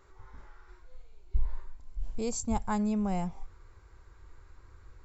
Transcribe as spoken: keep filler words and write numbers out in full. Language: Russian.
песня аниме